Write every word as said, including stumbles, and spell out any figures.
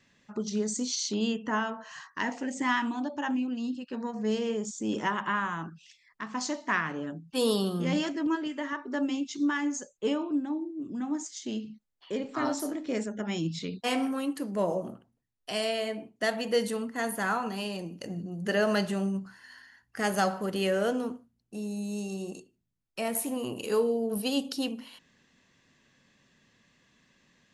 podia assistir e tal. Aí eu falei assim, ah, manda para mim o link que eu vou ver se a, a, a faixa etária. E aí Sim. eu dei uma lida rapidamente, mas eu não, não assisti. Ele fala Nossa, sobre o que exatamente? é muito bom. É da vida de um casal, né? Drama de um casal coreano. E é assim, eu vi que